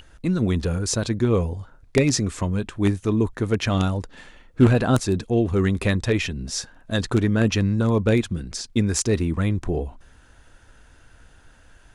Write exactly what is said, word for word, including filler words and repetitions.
In the window sat a girl, gazing from it with the look of a child who had uttered all her incantations, and could imagine no abatement in the steady rainpour.